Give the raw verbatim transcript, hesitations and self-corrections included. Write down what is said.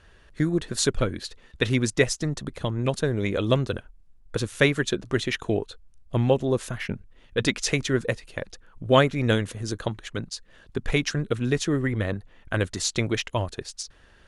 Who would have supposed that he was destined to become not only a Londoner, but a favourite at the British court, a model of fashion, a dictator of etiquette, widely known for his accomplishments, the patron of literary men and of distinguished artists?